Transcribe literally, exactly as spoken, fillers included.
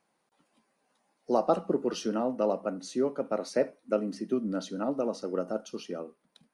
La part proporcional de la pensió que percep de l'Institut Nacional de la Seguretat Social.